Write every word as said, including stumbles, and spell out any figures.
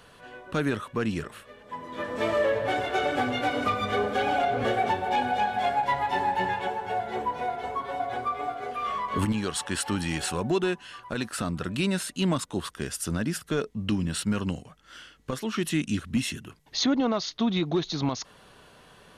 поверх барьеров. В нью-йоркской студии «Свободы» Александр Генис и московская сценаристка Дуня Смирнова. Послушайте их беседу. Сегодня у нас в студии гость из Москвы.